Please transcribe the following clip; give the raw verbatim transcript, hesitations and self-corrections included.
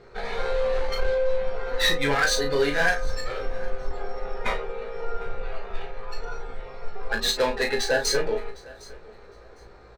You honestly believe that? I just don't think it's that simple.